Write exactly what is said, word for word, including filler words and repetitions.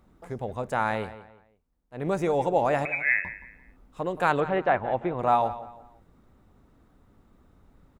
คือผมเข้าใจแต่ในเมื่อซีอีโอเขาบอกว่าอยากให้เขาต้องการลดค่าใช้จ่ายของออฟฟิศของเรา